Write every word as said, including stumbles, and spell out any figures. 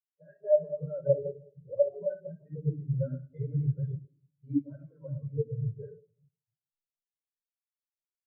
ఈ కార్యక్రమాన్ని నిర్వహించారు.